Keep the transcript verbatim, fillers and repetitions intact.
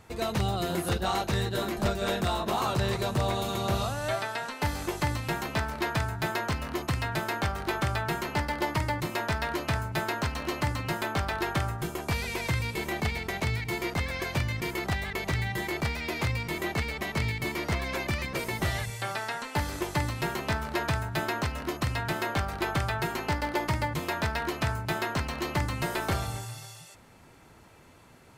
Gama sadade dam thagay na bale gama.